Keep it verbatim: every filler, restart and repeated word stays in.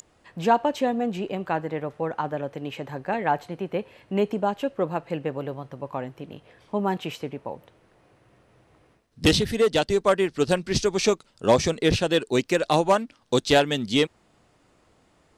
JaPa chairman G M কাদেরের ওপর আদালতের নিষেধাজ্ঞা রাজনীতিতে নেতিবাচক প্রভাব ফেলবে বলে মন্তব্য করেন তিনি। হুমায়ুন চিশতির রিপোর্ট। দেশে ফিরে জাতীয় পার্টির প্রধান পৃষ্ঠপোষক রওশন এরশাদের ঐক্যের আহ্বান ও চেয়ারম্যান জি এম